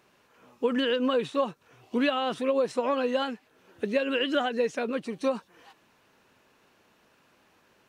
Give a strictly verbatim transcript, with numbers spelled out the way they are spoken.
ودعي ما يصه وليها سلوى يصعون أيام الجال بعدها جاي سام ما شرته